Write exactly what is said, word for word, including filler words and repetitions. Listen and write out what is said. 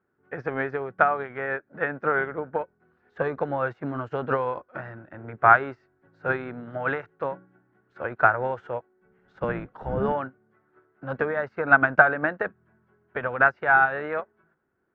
Eso me hubiese gustado que quede dentro del grupo. Soy, como decimos nosotros en, en mi país, soy molesto, soy cargoso, soy jodón. No te voy a decir lamentablemente, pero gracias a Dios